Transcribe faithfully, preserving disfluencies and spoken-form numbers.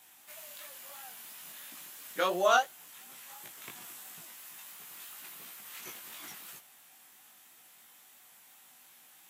Go what?